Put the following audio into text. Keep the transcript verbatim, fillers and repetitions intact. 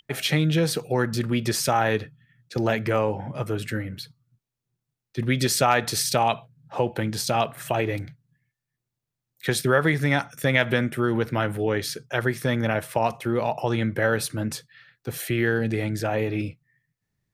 changes, or did we decide to let go of those dreams? Did we decide to stop hoping, to stop fighting? Because through everything thing I've been through with my voice, everything that I've fought through, all, all the embarrassment, the fear, the anxiety,